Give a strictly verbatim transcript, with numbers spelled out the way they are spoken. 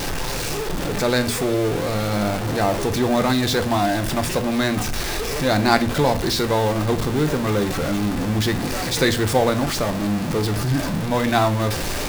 talentvol uh, ja, tot Jong Oranje, zeg maar. En vanaf dat moment, ja, na die klap, is er wel een hoop gebeurd in mijn leven. En moest ik steeds weer vallen en opstaan. En dat is ook een mooie naam